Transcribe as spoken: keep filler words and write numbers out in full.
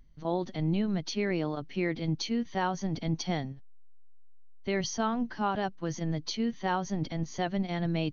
old and new material appeared in two thousand ten. Their song Caught Up was in the two thousand seven anime